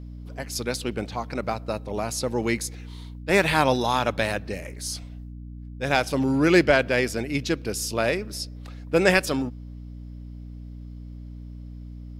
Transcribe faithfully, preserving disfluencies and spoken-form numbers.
Exodus, we've been talking about that the last several weeks. They had had a lot of bad days. They had some really bad days in Egypt as slaves. Then they had some